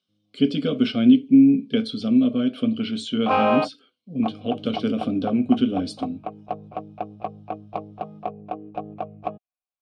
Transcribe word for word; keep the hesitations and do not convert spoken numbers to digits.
Kritiker bescheinigten der Zusammenarbeit von Regisseur Helms und Hauptdarsteller Van Damme gute Leistung.